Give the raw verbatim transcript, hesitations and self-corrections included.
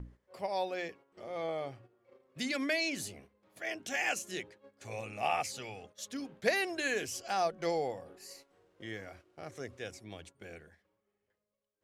Call it, uh, the amazing, fantastic, colossal, stupendous outdoors. Yeah, I think that's much better.